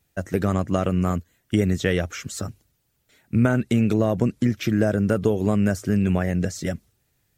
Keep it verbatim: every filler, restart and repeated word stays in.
ətli qanadlarından yenicə yapışmısan. Mən inqilabın ilk illərində doğulan nəslin nümayəndəsiyəm.